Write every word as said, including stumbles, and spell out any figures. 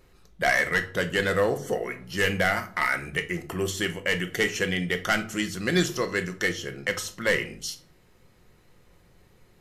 Director General for Gender and Inclusive Education in the country's Ministry of Education, explains.